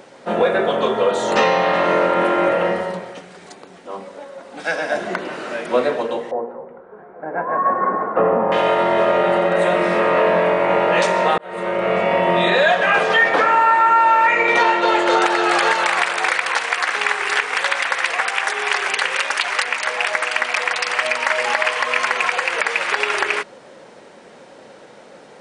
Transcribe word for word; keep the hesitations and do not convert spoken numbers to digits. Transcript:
Mueve conductos. No. Mueve conductos.